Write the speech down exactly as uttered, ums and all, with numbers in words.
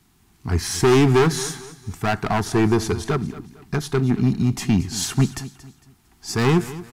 I save this. In fact, I'll save this as W. S W E E T, sweet. Save.